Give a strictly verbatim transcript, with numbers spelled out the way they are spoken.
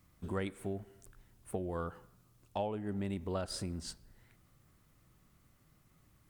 Grateful for all of your many blessings